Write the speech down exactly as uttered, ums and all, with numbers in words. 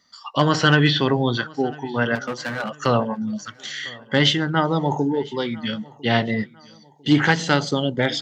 Ama sana bir sorum olacak bu okulla alakalı senden akıl almam lazım. Ben şimdi madem akıllı okula gidiyorum, yani birkaç saat sonra ders